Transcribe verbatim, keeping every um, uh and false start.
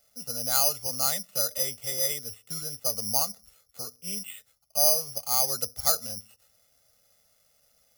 And the Knowledgeable Ninths are A K A the students of the month for each of our departments.